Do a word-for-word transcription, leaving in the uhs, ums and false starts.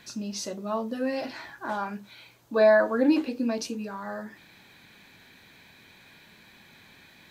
niece Sidwell do it, um, where we're gonna be picking my T B R